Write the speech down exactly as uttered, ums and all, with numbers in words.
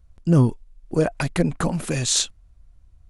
No, where I can confess